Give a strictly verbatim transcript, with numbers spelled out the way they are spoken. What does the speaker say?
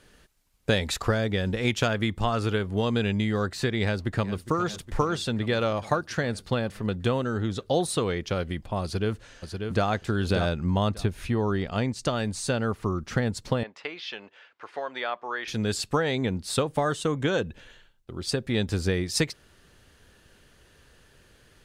Thanks, Craig. And H I V-positive woman in New York City has become the first person to get a heart transplant from a donor who's also H I V-positive. Doctors at Montefiore Einstein Center for Transplantation performed the operation this spring, and so far, so good. The recipient is a six.